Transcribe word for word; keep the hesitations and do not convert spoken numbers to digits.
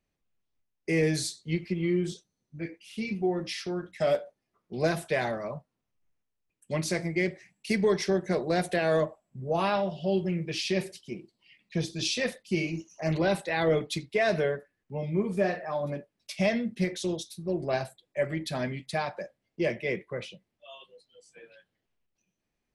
is you can use the keyboard shortcut left arrow. One second, Gabe. Keyboard shortcut left arrow while holding the shift key, because the shift key and left arrow together will move that element ten pixels to the left every time you tap it. Yeah, Gabe, question.